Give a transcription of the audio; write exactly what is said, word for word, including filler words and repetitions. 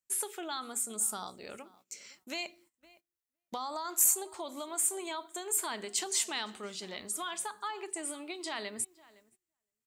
sıfırlanmasını sağlıyorum. Ve bağlantısını, kodlamasını yaptığınız halde çalışmayan projeleriniz varsa Aygıt Yazılım güncellemesi